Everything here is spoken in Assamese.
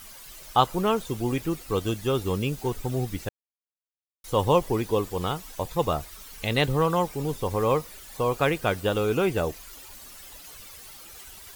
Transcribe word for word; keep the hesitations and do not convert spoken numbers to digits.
আপোনাৰ চুবুৰীটোত প্ৰযোজ্য জ'নিং ক'ডসমূহ বিচাৰি চহৰ পৰিকল্পনা অথবা এনে ধৰণৰ কোনো চহৰৰ চৰকাৰী কাৰ্যালয়লৈ যাওক।